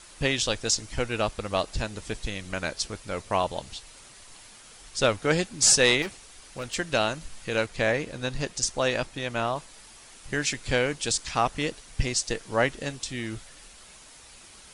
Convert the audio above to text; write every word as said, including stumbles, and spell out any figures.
page like this and code it up in about ten to fifteen minutes with no problems. So go ahead and save. Once you're done, hit OK, and then hit Display F B M L. Here's your code. Just copy it, paste it right into